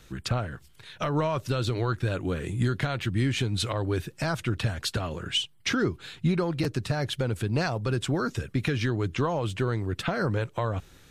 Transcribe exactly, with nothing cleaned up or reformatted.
retire. A Roth doesn't work that way. Your contributions are with after-tax dollars. True, you don't get the tax benefit now, but it's worth it because your withdrawals during retirement are a